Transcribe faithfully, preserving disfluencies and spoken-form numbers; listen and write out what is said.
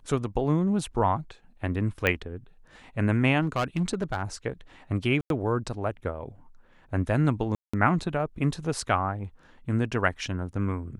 So the balloon was brought and inflated, and the man got into the basket and gave the word to let go, and then the balloon mounted up into the sky in the direction of the moon.